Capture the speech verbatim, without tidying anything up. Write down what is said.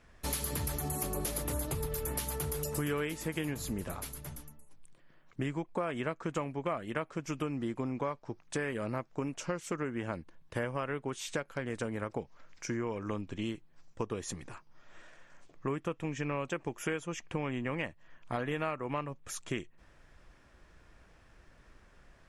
브이오에이 세계뉴스입니다. 미국과 이라크 정부가 이라크 주둔 미군과 국제연합군 철수를 위한 대화를 곧 시작할 예정이라고 주요 언론들이 보도했습니다. 로이터 통신은 어제 복수의 소식통을 인용해 알리나 로마노프스키